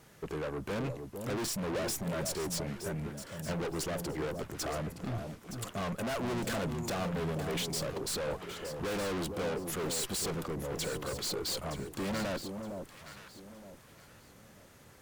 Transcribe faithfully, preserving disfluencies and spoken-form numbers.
that they've ever been, at least in the West, in the United States, and, and, and what was left of Europe at the time. Um, and that really kind of dominated the innovation cycle. So radar was built for specifically military purposes. Um, the internet